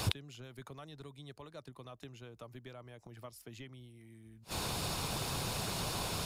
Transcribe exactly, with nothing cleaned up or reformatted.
w tym, że wykonanie drogi nie polega tylko na tym, że tam wybieramy jakąś warstwę ziemi,